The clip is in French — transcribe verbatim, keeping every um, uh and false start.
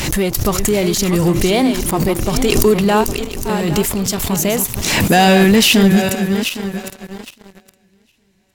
peut être porté à l'échelle européenne, enfin peut être porté au-delà euh, des frontières françaises. Bah, euh, là, je suis invitée.